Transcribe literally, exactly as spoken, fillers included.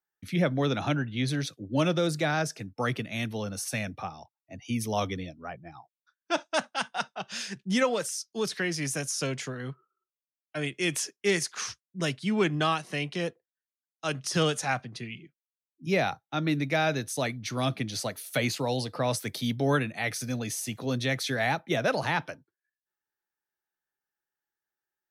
if you have more than one hundred users, one of those guys can break an anvil in a sand pile, and he's logging in right now. You know what's what's crazy is that's so true. I mean, it's it's cr- like you would not think it until it's happened to you. Yeah. I mean, the guy that's like drunk and just like face rolls across the keyboard and accidentally S Q L injects your app. Yeah, that'll happen.